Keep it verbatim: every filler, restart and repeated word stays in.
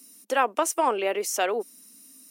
Drabbas vanliga ryssar